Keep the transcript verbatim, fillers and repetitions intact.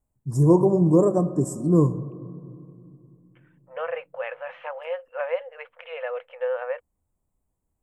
Llevo como un gorro campesino. No recuerdo esa wea. A ver, descríbela porque no. A ver.